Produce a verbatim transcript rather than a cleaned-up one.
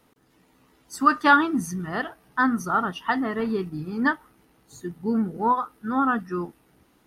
S wakka i nezmer ad nẓer acḥal ara yalin seg wumuɣ n uraǧu.